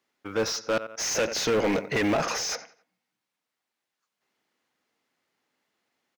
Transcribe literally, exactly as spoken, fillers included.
Vesta, Saturne et Mars.